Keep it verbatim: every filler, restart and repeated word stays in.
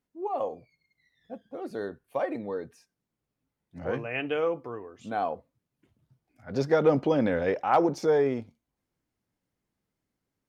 Whoa. That, those are fighting words. Right. Orlando Brewers. No. I just got done playing there. Hey, I would say